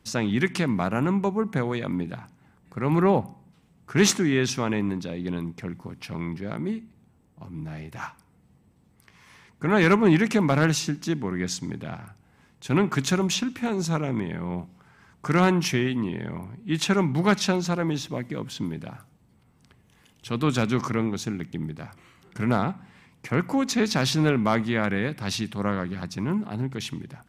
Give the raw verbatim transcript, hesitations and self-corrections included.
사실상 이렇게 말하는 법을 배워야 합니다. 그러므로 그리스도 예수 안에 있는 자에게는 결코 정죄함이 없나이다. 그러나 여러분 이렇게 말하실지 모르겠습니다. 저는 그처럼 실패한 사람이에요. 그러한 죄인이에요. 이처럼 무가치한 사람일 수밖에 없습니다. 저도 자주 그런 것을 느낍니다. 그러나 결코 제 자신을 마귀 아래에 다시 돌아가게 하지는 않을 것입니다.